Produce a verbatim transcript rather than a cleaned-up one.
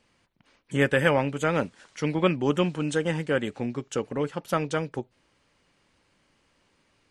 이에 대해 왕 부장은 중국은 모든 분쟁의 해결이 궁극적으로 협상장 복